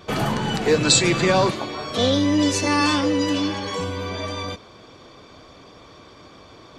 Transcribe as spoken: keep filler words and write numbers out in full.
In the C P L.